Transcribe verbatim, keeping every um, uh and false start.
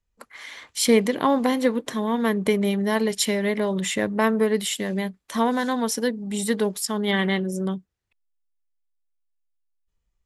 şeydir ama bence bu tamamen deneyimlerle, çevreyle oluşuyor. Ben böyle düşünüyorum. Yani tamamen olmasa da yüzde doksan yani en azından.